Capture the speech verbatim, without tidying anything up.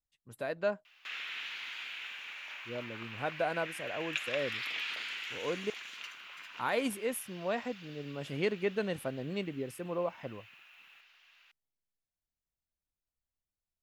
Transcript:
مستعدة؟ يلا بينا، هبدأ أنا بسأل أول سؤال وأقول لي عايز اسم واحد من المشاهير جدا الفنانين اللي بيرسموا لوح حلوة.